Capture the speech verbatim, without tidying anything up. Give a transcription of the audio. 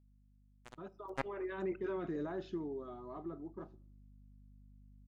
بس عموما يعني كده ما تقلقش و- وقابلك بكره في